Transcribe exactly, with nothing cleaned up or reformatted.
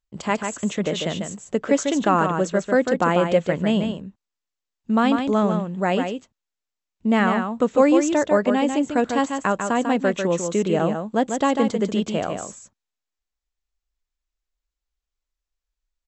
texts, and traditions, the Christian God was referred to by a different name. Mind blown, right? Now, before you start organizing protests outside my virtual studio, let's dive into the details.